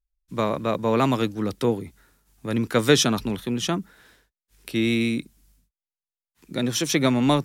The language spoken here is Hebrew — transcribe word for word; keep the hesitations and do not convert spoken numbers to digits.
בעולם הרגולטורי. ואני מקווה שאנחנו הולכים לשם, כי אני חושב שגם אמרת